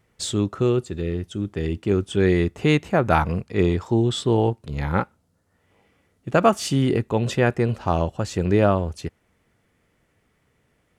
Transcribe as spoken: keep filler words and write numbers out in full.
思考一个主题叫做体贴人的好所行。伫台北市的公车顶头发生了一